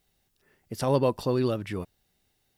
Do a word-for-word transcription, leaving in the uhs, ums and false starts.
It's all about Chloe Lovejoy.